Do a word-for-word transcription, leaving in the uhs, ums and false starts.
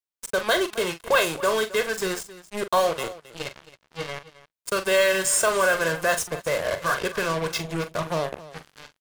the money can equate. The only difference is you own it. Yeah. Yeah. So there's somewhat of an investment there, right, depending on what you do with the home.